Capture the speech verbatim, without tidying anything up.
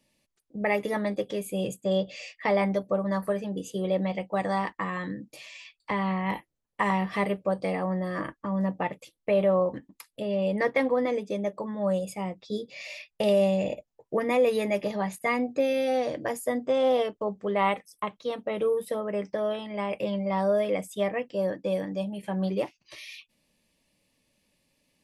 prácticamente que se esté jalando por una fuerza invisible. Me recuerda a, a, a Harry Potter a una, a una parte, pero eh, no tengo una leyenda como esa aquí. Eh, una leyenda que es bastante, bastante popular aquí en Perú, sobre todo en la, en el lado de la sierra, que de donde es mi familia,